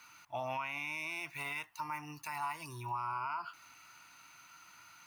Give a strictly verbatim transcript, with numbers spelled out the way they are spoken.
โอ๊ยเพชรทำไมมึงใจร้ายอย่างนี้วะ